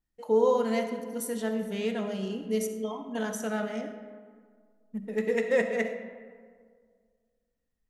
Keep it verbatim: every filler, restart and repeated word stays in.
cor, né? Tudo que vocês já viveram aí desse novo relacionamento.